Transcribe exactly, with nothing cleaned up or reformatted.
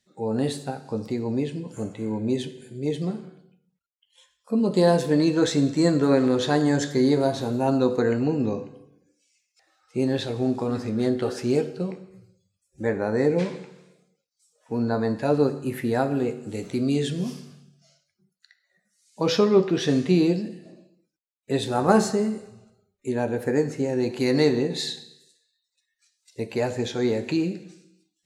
honesta contigo mismo, contigo misma. ¿Cómo te has venido sintiendo en los años que llevas andando por el mundo? ¿Tienes algún conocimiento cierto, verdadero, fundamentado y fiable de ti mismo? ¿O solo tu sentir es la base y la referencia de quién eres, de qué haces hoy aquí,